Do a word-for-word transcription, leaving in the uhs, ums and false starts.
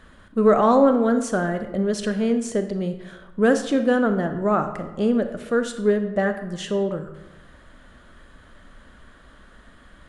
We were all on one side, and Mister Haynes said to me, "Rest your gun on that rock and aim at the first rib back of the shoulder."